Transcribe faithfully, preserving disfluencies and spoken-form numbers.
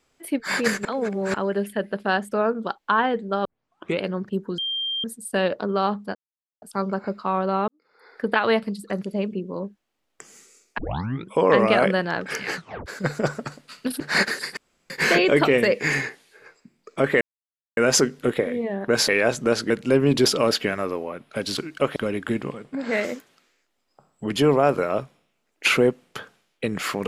now, I would have said the first one, but I love getting on people's so a laugh that sounds like a car alarm, because that way I can just entertain people All and right. get on their nerves. Stay okay. toxic. Okay, that's a, okay. Yeah. That's that's that's good. Let me just ask you another one. I just okay, got a good one. Okay. Would you rather trip in front